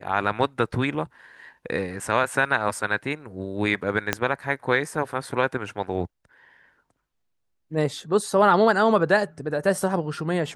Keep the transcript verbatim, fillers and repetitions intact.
على مدة طويلة، آه، سواء سنة او سنتين، ويبقى بالنسبة لك حاجة كويسة وفي نفس الوقت مش مضغوط. ماشي. بص، هو انا عموما اول ما بدات بداتها الصراحه بغشوميه